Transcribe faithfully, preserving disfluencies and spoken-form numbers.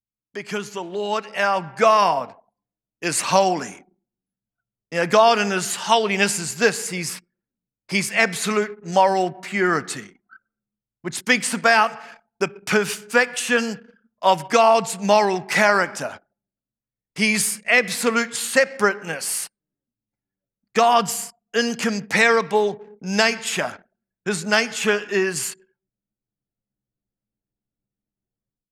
because the Lord our God is holy. You know, God in his holiness is this. He's, he's absolute moral purity, which speaks about the perfection of God's moral character. His absolute separateness, God's incomparable nature. His nature is